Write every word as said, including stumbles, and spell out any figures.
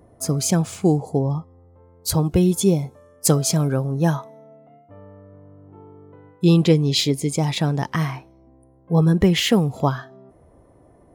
走向复活，从卑贱走向荣耀。因着你十字架上的爱，我们被圣化。